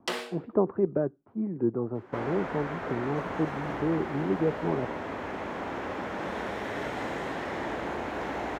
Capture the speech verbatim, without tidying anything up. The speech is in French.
On fit entrer Bathilde dans un salon, tandis qu'on introduisait immédiatement la